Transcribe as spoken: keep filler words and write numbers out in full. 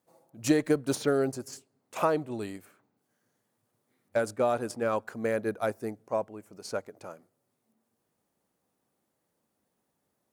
Jacob discerns it's time to leave, as God has now commanded, I think, probably for the second time.